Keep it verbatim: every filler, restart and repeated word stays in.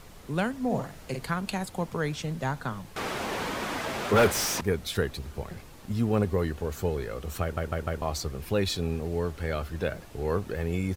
Learn more at Comcast Corporation dot com. Let's get straight to the point. You want to grow your portfolio to fight, fight, fight, fight loss of inflation or pay off your debt or any